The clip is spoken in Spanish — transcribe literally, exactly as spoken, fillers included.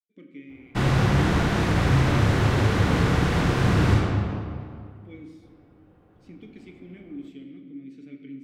Porque pues siento que sí fue una evolución, ¿no? Como dices al principio.